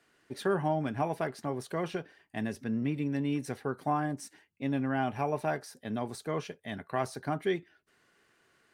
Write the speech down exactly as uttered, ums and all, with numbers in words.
It's her home in Halifax, Nova Scotia, and has been meeting the needs of her clients in and around Halifax and Nova Scotia and across the country